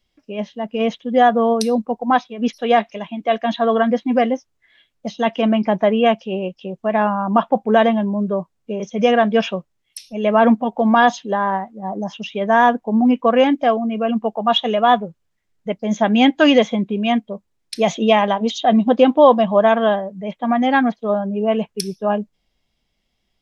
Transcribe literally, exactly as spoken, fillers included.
que es la que he estudiado yo un poco más y he visto ya que la gente ha alcanzado grandes niveles, es la que me encantaría que, que fuera más popular en el mundo. Que sería grandioso elevar un poco más la, la, la sociedad común y corriente a un nivel un poco más elevado de pensamiento y de sentimiento, y así a la, al mismo tiempo mejorar de esta manera nuestro nivel espiritual.